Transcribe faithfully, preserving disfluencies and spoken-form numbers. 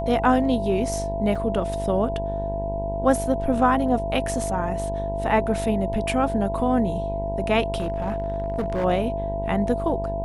Their only use, Nekhludoff thought, was the providing of exercise for Agrafena Petrovna Korny, the gatekeeper, the boy, and the cook.